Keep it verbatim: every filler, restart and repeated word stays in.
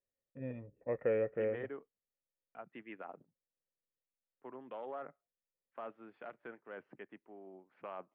Hum, ok, ok, ok. Primeiro, atividade. Por um dólar fazes Arts and Crafts, que é tipo, sei lá,